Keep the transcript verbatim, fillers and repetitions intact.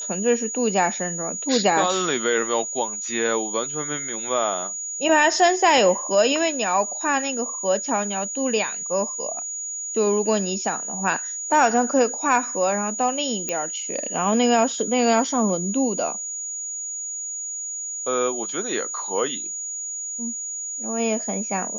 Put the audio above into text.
纯粹是度假胜地，度假山里为什么要逛街？我完全没明白。因为它山下有河，因为你要跨那个河桥，你要渡两个河。就如果你想的话，它好像可以跨河，然后到另一边儿去，然后那个要是那个要上轮渡的。呃，我觉得也可以。嗯，我也很想。